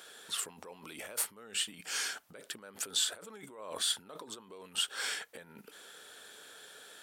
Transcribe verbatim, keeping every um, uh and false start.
From Bromley, Have Mercy, back to Memphis, Heavenly Grass, Knuckles and Bones, and